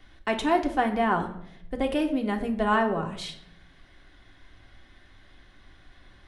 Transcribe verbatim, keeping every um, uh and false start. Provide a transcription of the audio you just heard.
I tried to find out, but they gave me nothing but eyewash.